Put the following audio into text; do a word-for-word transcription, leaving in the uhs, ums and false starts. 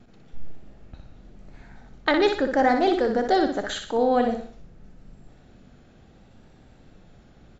амелька карамелька готовится к школе